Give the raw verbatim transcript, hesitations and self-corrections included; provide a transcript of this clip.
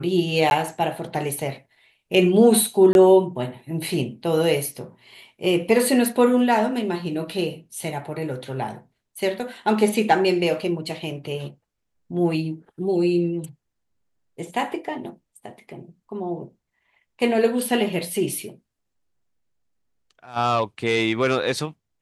para fortalecer el músculo, bueno, en fin, todo esto. Eh, pero si no es por un lado, me imagino que será por el otro lado, ¿cierto? Aunque sí también veo que hay mucha gente muy, muy estática, no, estática no, como que no le gusta el ejercicio. Ah, ok. Bueno, eso